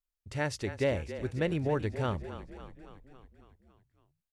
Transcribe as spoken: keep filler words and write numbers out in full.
fantastic day, with many more to come.